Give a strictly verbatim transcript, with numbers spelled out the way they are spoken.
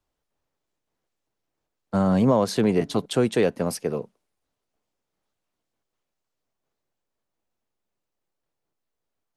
うん、今は趣味でちょ、ちょいちょいやってますけど。